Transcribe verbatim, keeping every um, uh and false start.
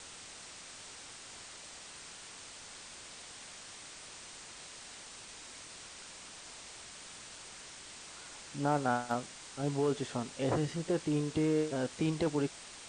না না, আমি বলছি শোন, এসএসসি তে তিনটে আহ, তিনটে পরীক্ষা